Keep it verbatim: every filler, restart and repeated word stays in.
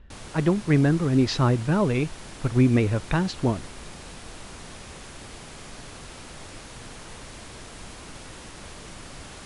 I don't remember any side valley, but we may have passed one.